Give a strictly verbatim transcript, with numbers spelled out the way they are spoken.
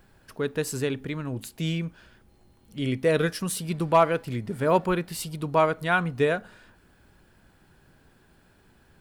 в което те са взели примерно от Steam, или те ръчно си ги добавят, или девелоперите си ги добавят, нямам идея.